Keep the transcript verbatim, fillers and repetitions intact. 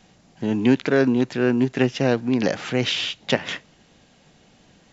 neutral neutral neutral child mean like fresh child